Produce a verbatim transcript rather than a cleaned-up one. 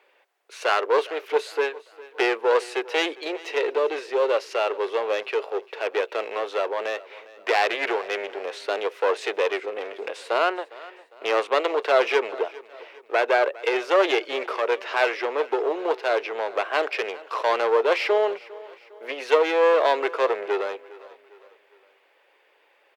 سرباز میفرسته. به واسطه این تعداد زیاد از سربازان و اینکه خب طبیعتا اونا زبان دری رو نمیدونستن یا فارسی دری رو نمیدونستن، نیازمند مترجم بودن و در ازای این کار ترجمه به اون مترجمان و همچنین خانوادهشون ویزای آمریکا رو میدادن.